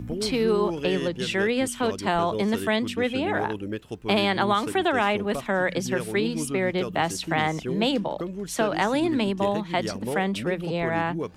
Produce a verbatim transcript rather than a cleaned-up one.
to a luxurious hotel in the French Riviera. And along for the ride with her is her free-spirited best friend, Mabel. So Ellie and Mabel head to the French Riviera,